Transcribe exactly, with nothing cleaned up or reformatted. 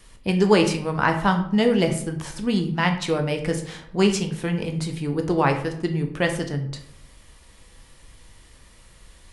In the waiting room, I found no less than three mantua makers waiting for an interview with the wife of the new president.